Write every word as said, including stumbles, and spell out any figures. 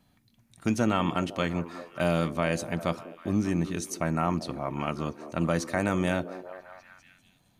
Künstlernamen ansprechen, äh, weil es einfach unsinnig ist, zwei Namen zu haben. Also dann weiß keiner mehr,